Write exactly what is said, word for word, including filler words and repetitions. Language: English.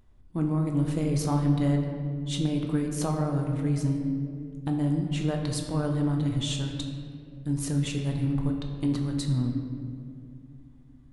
When Morgan Le Fay saw him dead, she made great sorrow out of reason, and then she let despoil him unto his shirt, and so she let him put into a tomb.